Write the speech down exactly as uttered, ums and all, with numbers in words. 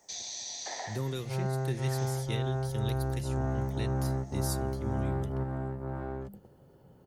Dans leurs gestes essentiels tient l'expression complète des sentiments humains.